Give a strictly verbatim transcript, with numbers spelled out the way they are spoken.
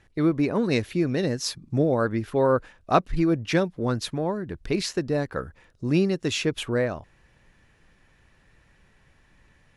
It would be only a few minutes more before up he would jump once more to pace the deck or lean at the ship's rail.